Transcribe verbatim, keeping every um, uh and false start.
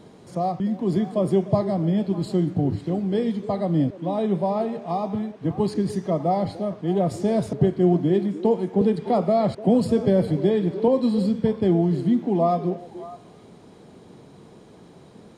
inclusive fazer o pagamento do seu imposto. É um meio de pagamento. Lá ele vai, abre, depois que ele se cadastra, ele acessa o I P T U dele, to, quando ele cadastra com o C P F dele, todos os I P T Us vinculados